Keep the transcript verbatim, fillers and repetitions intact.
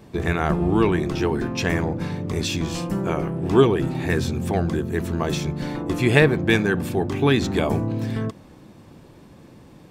And I really enjoy her channel, and she's uh, really has informative information. If you haven't been there before, please go.